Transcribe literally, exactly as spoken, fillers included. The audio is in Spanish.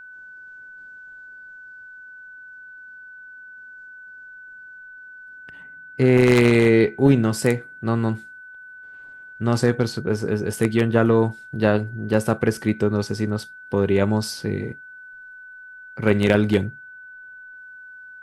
Eh, uy, no sé, no, no, no sé, pero es- es- es- este guión ya lo, ya, ya está prescrito, no sé si nos podríamos eh, reñir al guión.